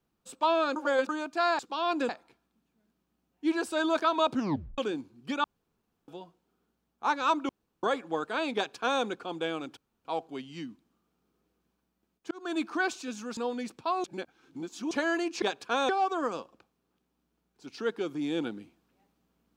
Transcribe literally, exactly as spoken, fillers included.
Spawn, re-attack, spawn attack. You just say, look, I'm up here building. Get on the level. I, I'm doing great work. I ain't got time to come down and talk with you. Too many Christians are on these posts. Tearing each got time to gather up. It's a trick of the enemy.